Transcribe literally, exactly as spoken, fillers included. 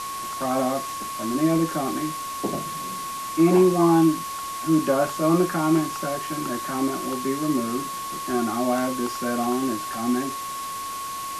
product from any other company. Anyone who does so in the comment section, their comment will be removed, and all I have this set on is comments